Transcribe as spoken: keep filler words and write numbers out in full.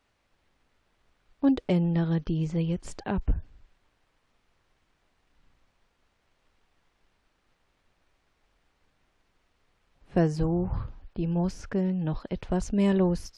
und ändere diese jetzt ab. Versuch, die Muskeln noch etwas mehr loszulassen.